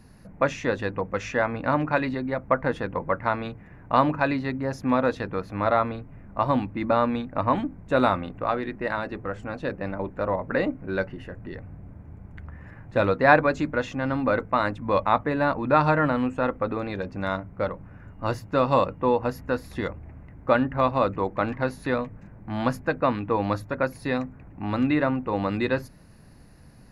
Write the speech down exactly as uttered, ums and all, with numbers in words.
पश्य है तो पश्यामि, अहम खाली जग्या पठ है तो पठामि, अहम खाली जग्या स्मर है तो स्मरामि, अहम पीबामी, अहम चलामी। तो આવી રીતે આ જે પ્રશ્ન છે તેના ઉત્તરો આપણે લખી શકીએ। ચાલો ત્યાર પછી પ્રશ્ન નંબર પાંચ બ, આપેલા ઉદાહરણ અનુસાર પદોની રચના કરો। હસ્તઃ તો હસ્તસ્ય, કંઠઃ તો કંઠસ્ય, મસ્તકમ તો મસ્તકસ્ય, મંદિરમ તો મંદિરસ્ય,